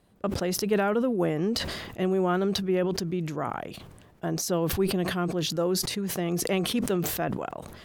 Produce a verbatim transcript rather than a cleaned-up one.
a place to get out of the wind, and we want them to be able to be dry. And so if we can accomplish those two things and keep them fed well,